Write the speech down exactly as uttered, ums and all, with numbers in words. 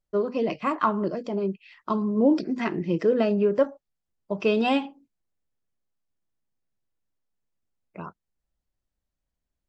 tôi có khi lại khác ông nữa, cho nên ông muốn cẩn thận thì cứ lên YouTube. Ok nhé. Rồi.